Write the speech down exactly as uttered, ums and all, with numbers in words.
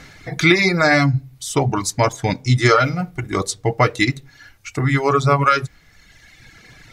Клееная. Собран смартфон идеально. Придется попотеть, чтобы его разобрать.